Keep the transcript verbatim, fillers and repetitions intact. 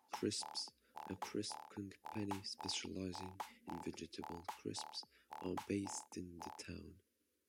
Crisps, a crisp company specializing in vegetable crisps, are based in the town.